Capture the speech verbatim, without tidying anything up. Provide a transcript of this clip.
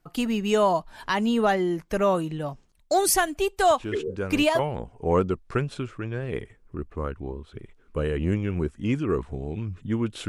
Aquí vivió Aníbal Troilo. Un santito criado... or the Princess Renee, replied Wolsey, by a union with either of whom you would